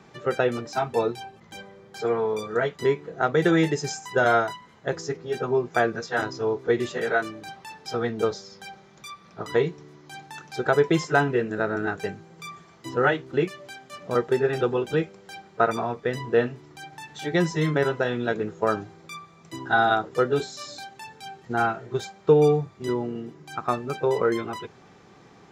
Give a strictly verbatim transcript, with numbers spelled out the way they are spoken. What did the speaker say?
before tayo mag-sample. So, right-click. Uh, by the way, this is the executable file na siya. So, pwede siya i-run sa Windows. Okay? So, copy-paste lang din nilala natin. So, right-click or pwede rin double-click para ma-open. Then, as you can see, mayroon tayong login form. Uh, for those na gusto yung account na to or yung application